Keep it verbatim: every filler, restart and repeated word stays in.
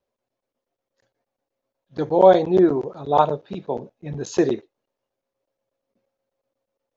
The boy knew a lot of people in the city.